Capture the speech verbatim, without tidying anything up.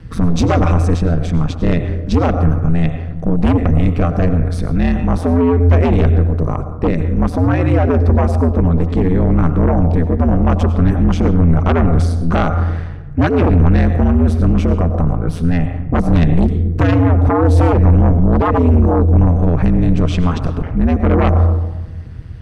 その磁場が発生したりしまして、磁場っていうのがね、こう電波に影響を与えるんですよね。まあそういったエリアということがあって、まあそのエリアで飛ばすことのできるようなドローンということも、まあちょっとね、面白い部分があるんですが、何よりもね、このニュースで面白かったのはですね、まずね、立体の高精度のモデリングをこの変電所しましたと。でね、これは